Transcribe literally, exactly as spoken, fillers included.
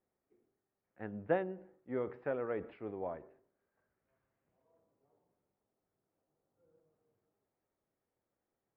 And then you accelerate through the white.